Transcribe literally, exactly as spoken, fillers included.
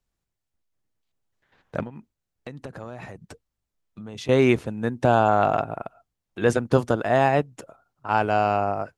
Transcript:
تمام. انت كواحد مش شايف ان انت لازم تفضل قاعد على